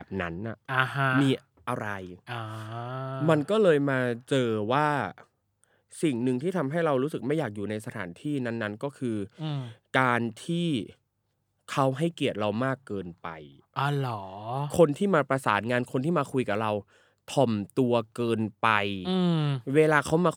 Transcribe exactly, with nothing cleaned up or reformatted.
นั้นน่ะอะฮะมีอะไรอ๋อมันก็เลยมาเจอว่าสิ่งหนึ่งที่ทำให้เรารู้สึกไม่อยากอยู่ในสถานที่นั้นๆก็คือการที่เขาให้เกียรติเรามากเกินไปอ๋อเหรอคนที่มาประสานงานคนที่มาคุยกับเราถ่อมตัวเกินไปเวลาเขามา